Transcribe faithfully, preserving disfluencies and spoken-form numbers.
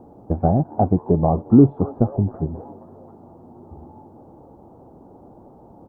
vert avec des marques bleues sur certaines plumes.